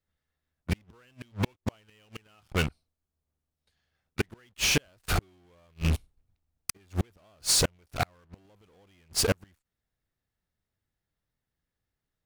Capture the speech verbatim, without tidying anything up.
the brand new book by Naomi Nachman, the great chef who um, is with us and with our beloved audience every